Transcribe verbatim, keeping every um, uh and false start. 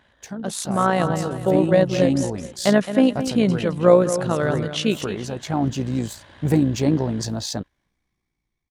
a smile on the full red lips, and a faint tinge of rose color on the cheek. I challenge you to use vain janglings in a sentence.